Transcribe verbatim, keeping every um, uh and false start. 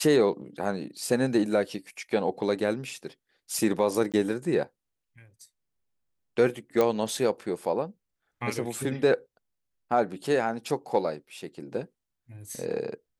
Şey o hani senin de illaki küçükken okula gelmiştir. Sihirbazlar gelirdi ya. Evet. Derdik ya nasıl yapıyor falan. Mesela bu Halbuki filmde halbuki hani çok kolay bir şekilde evet.